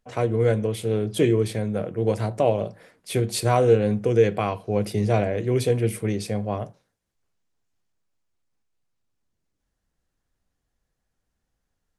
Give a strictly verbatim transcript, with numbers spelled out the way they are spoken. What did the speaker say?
他永远都是最优先的。如果他到了，就其他的人都得把活停下来，优先去处理鲜花。